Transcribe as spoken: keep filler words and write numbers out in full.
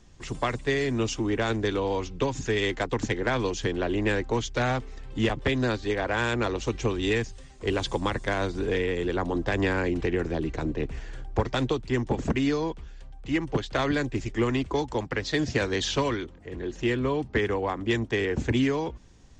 Por su parte, no subirán de los doce, catorce grados en la línea de costa y apenas llegarán a los ocho o diez en las comarcas de la montaña interior de Alicante. Por tanto, tiempo frío, tiempo estable anticiclónico con presencia de sol en el cielo, pero ambiente frío.